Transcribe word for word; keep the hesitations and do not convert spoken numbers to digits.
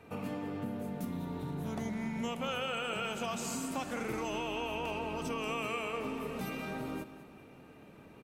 Non pesa sta croce